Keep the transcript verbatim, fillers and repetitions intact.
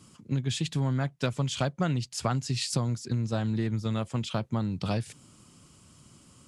eine Geschichte, wo man merkt, davon schreibt man nicht zwanzig Songs in seinem Leben, sondern davon schreibt man drei.